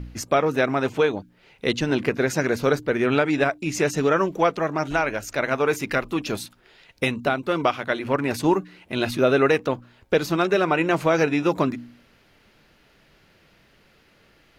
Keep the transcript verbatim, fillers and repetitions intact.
disparos de arma de fuego, hecho en el que tres agresores perdieron la vida y se aseguraron cuatro armas largas, cargadores y cartuchos. En tanto, en Baja California Sur, en la ciudad de Loreto, personal de la Marina fue agredido con